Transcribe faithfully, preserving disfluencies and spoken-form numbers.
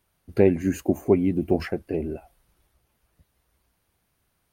Pèle jusqu'au foyer de ton châtel.